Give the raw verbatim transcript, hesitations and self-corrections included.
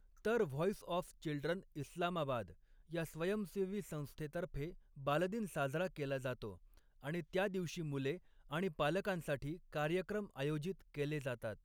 तर voice of children Islamabad या स्वयंसेवी संस्थेतर्फे बालदिन साजरा केला जातो आणि त्या दिवशी मुले आणि पालकांसाठी कार्यक्रम आयोजित केले जातात.